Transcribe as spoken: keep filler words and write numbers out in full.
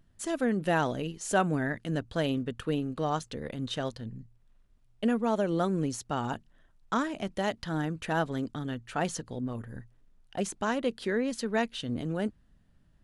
Severn Valley, somewhere in the plain between Gloucester and Shelton. In a rather lonely spot, I at that time traveling on a tricycle motor, I spied a curious erection and went